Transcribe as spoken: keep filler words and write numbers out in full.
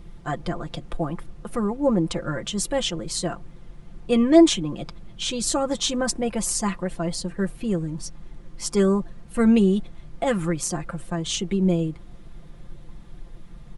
A delicate point for a woman to urge, especially so. In mentioning it, she saw that she must make a sacrifice of her feelings. Still, for me, every sacrifice should be made.